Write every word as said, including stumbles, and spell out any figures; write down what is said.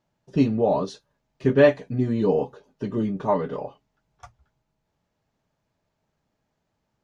theme was "Quebec-New York: The Green Corridor".